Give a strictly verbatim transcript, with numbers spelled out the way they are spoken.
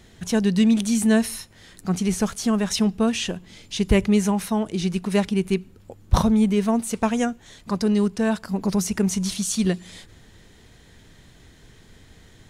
À partir de deux mille dix-neuf, quand il est sorti en version poche, j'étais avec mes enfants et j'ai découvert qu'il était premier des ventes. C'est pas rien quand on est auteur, quand, quand on sait comme c'est difficile.